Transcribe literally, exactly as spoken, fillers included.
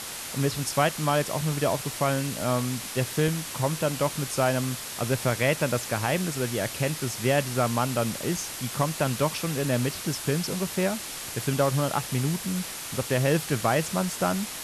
Und mir ist beim zweiten Mal jetzt auch nur wieder aufgefallen, ähm, der Film kommt dann doch mit seinem, also er verrät dann das Geheimnis oder die Erkenntnis, wer dieser Mann dann ist, die kommt dann doch schon in der Mitte des Films ungefähr. Der Film dauert hundertacht Minuten und ab der Hälfte weiß man es dann.